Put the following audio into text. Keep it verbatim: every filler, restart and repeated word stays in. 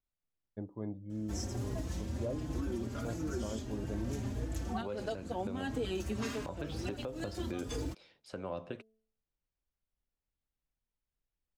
D'un point de vue social, je pense que c'est pareil pour les animaux. Ouais, exactement. En fait, je sais pas parce que ça me rappelle